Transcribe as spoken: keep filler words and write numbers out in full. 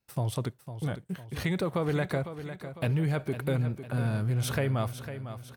van zat ik van. Nee, ging het ook wel weer lekker. En nu heb ik een, uh, weer een schema. schema